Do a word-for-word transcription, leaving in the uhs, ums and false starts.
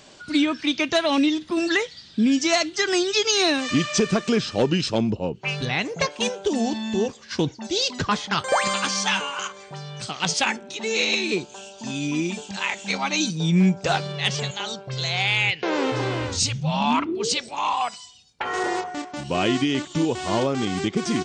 প্রিয় ক্রিকেটার অনিল কুম্বলে নিজে একজন ইঞ্জিনিয়ার। ইচ্ছে থাকলে সবই সম্ভব। প্ল্যানটা কিন্তু তোর সত্যি খাসা খাসা খাসা কি রে, এটা একেবারে ইন্টারন্যাশনাল প্ল্যান। বসে পড় বসে পড়। বাইরে একটু হাওয়া নেই, দেখেছিস?